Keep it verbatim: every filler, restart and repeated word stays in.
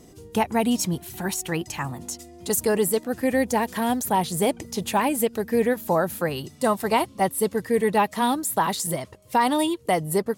Get ready to meet first-rate talent. Just go to ZipRecruiter.com slash zip to try ZipRecruiter for free. Don't forget, that's ZipRecruiter.com slash zip. Finally, that's ZipRecruiter.